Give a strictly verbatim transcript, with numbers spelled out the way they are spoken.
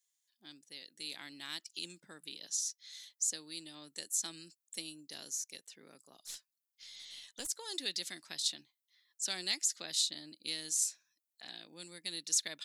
Um, they, they are not impervious, so we know that something does get through a glove. Let's go on to a different question. So our next question is, uh, when we're going to describe